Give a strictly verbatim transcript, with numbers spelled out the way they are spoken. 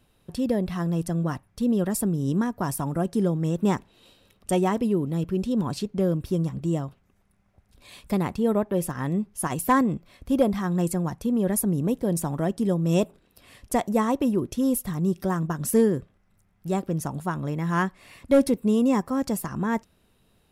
ที่เดินทางในจังหวัดที่มีรัศมีมากกว่าสองร้อยกิโลเมตรเนี่ยจะย้ายไปอยู่ในพื้นที่หมอชิดเดิมเพียงอย่างเดียวขณะที่รถโดยสารสายสั้นที่เดินทางในจังหวัดที่มีรัศมีไม่เกินสองร้อยกิโลเมตรจะย้ายไปอยู่ที่สถานีกลางบางซื่อแยกเป็นสองฝั่งเลยนะคะโดยจุดนี้เนี่ยก็จะสามารถ